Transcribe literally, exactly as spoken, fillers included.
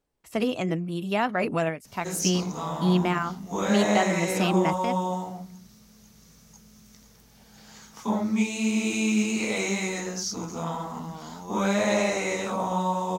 city in the media, right? Whether it's texting, email, meet them in the same method. For me is a long way home.